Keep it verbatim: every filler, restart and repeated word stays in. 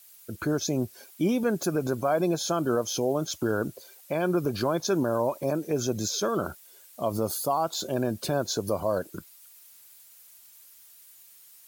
and piercing even to the dividing asunder of soul and spirit, and of the joints and marrow, and is a discerner of the thoughts and intents of the heart.